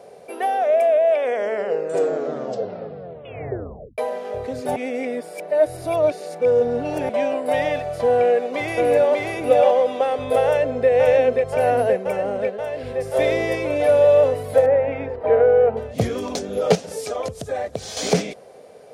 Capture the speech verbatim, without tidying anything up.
Cause yes, that's so good. You really turn me on, blow my mind every time I see your face, girl. You look so sexy.